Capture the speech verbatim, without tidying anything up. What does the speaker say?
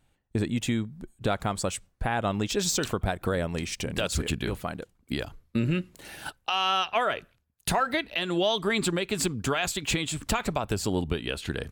is it youtube.com slash Pat Unleashed? Just search for Pat Gray Unleashed. And That's what you do. You'll find it. Yeah. Mm-hmm. Uh, all right. Target and Walgreens are making some drastic changes. We talked about this a little bit yesterday.